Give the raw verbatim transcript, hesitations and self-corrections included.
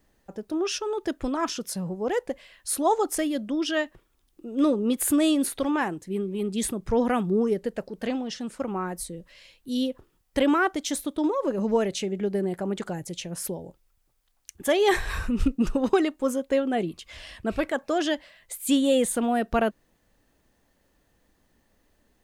Тому що, ну, типу, нащо це говорити? Слово це є дуже, ну, міцний інструмент. Він, він дійсно програмує, ти так утримуєш інформацію. І тримати чистоту мови, говорячи від людини, яка матюкається через слово, це є доволі позитивна річ. Наприклад, теж з цієї самої парадигми